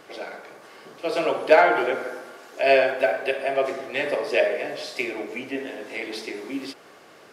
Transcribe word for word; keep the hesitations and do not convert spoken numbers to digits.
zaken. Het was dan ook duidelijk, uh, dat, de, en wat ik net al zei, hè, steroïden en het hele steroïden.